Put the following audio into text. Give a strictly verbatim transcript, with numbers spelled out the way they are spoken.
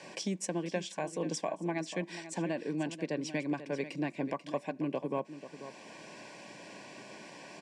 Kiez, Samariterstraße. Und das war auch immer ganz schön. Das haben wir dann irgendwann später nicht mehr gemacht, weil wir Kinder keinen Bock drauf hatten und auch überhaupt